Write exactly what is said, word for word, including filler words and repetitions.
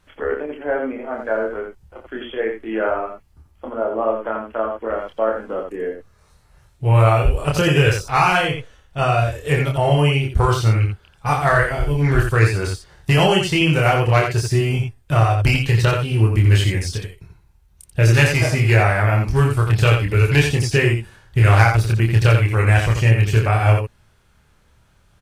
Thanks for having me on, guys. I appreciate the uh, some of that love down south where I'm Spartans up here. Well, uh, I'll tell you this. I uh, am the only person I, all right, let me rephrase this. The only team that I would like to see uh, beat Kentucky would be Michigan State. As an S E C guy, I'm rooting for Kentucky, but if Michigan State, you know, happens to beat Kentucky for a national championship, I, I would